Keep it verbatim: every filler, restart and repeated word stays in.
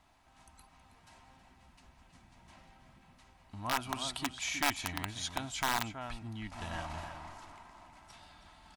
Might as well just keep shooting. We're just going to try and pin you down.